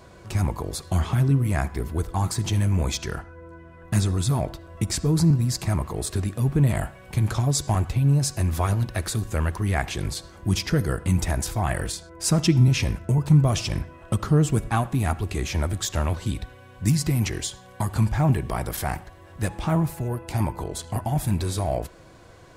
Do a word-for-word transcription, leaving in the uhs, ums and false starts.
Chemicals are highly reactive with oxygen and moisture. As a result, exposing these chemicals to the open air can cause spontaneous and violent exothermic reactions, which trigger intense fires. Such ignition or combustion occurs without the application of external heat. These dangers are compounded by the fact that pyrophoric chemicals are often dissolved